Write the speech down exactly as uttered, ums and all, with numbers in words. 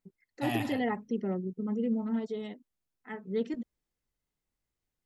তাহলে হ্যাঁ তুমি হ্যাঁ চাইলে রাখতেই পারো, তোমার যদি মনে হয় যে আর রেখে